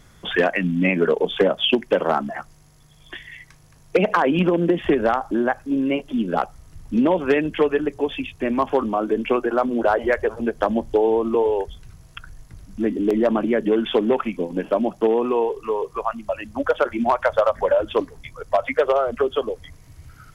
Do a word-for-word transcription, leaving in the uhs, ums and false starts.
o sea, en negro, o sea, subterránea. Es ahí donde se da la inequidad, no dentro del ecosistema formal, dentro de la muralla, que es donde estamos todos los, le, le llamaría yo el zoológico, donde estamos todos los, los, los animales. Nunca salimos a cazar afuera del zoológico, es fácil cazar dentro del zoológico.